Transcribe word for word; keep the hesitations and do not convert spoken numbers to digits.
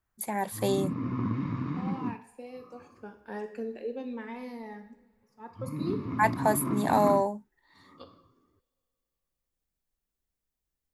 انت عارفاه؟ اه عارفاه تحفة. آه، كان تقريبا معاه سعاد حسني. سعاد حسني، اه.